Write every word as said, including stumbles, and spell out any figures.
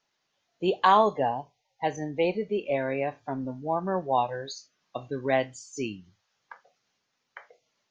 The alga has invaded the area from the warmer waters of the Red Sea.